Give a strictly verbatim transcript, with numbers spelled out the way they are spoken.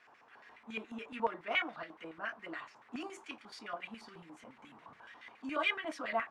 Y, y, y volvemos al tema de las instituciones y sus incentivos. Y hoy en Venezuela